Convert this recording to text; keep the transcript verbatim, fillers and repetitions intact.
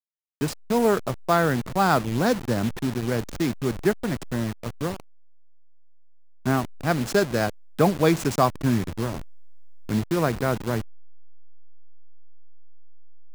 This pillar of fire and cloud led them to the Red Sea, to a different experience of growth. Now, having said that, don't waste this opportunity to grow. When you feel like God's right